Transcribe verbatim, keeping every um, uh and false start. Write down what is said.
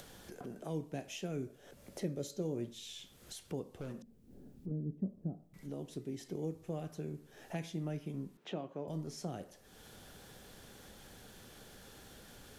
An old back show, timber storage spot point, where the chopped up logs would be stored prior to actually making charcoal on the site.